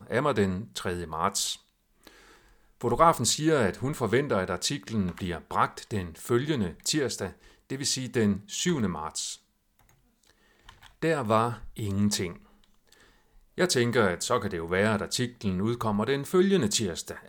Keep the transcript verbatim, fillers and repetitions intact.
af mig den tredje marts. Fotografen siger, at hun forventer, at artiklen bliver bragt den følgende tirsdag, det vil sige den syvende marts. Der var ingenting. Jeg tænker, at så kan det jo være, at artiklen udkommer den følgende tirsdag,